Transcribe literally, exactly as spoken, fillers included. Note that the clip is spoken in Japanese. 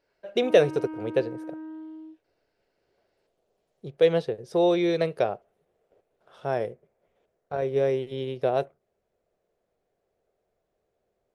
ってみたいな人とかもいたじゃないですか。いっぱいいましたね。そういうなんか、はい、海外があっ